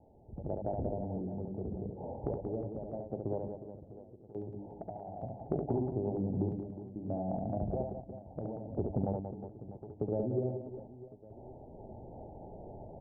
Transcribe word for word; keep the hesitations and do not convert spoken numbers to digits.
Todavía